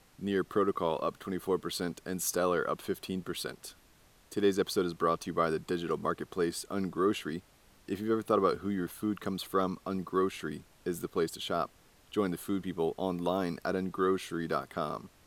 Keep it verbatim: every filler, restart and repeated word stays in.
Near Protocol up twenty-four percent, and Stellar up fifteen percent. Today's episode is brought to you by the digital marketplace Ungrocery. If you've ever thought about who your food comes from, Ungrocery is the place to shop. Join the food people online at ungrocery dot com.